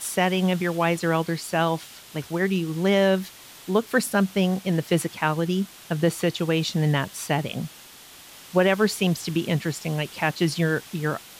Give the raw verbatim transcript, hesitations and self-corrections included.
setting of your wiser elder self? Like, where do you live? Look for something in the physicality of this situation in that setting. Whatever seems to be interesting, like catches your, your